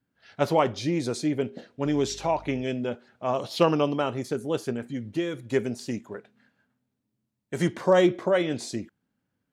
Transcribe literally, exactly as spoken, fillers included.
That's why Jesus, even when he was talking in the uh, Sermon on the Mount, he says, listen, if you give, give in secret. If you pray, pray in secret.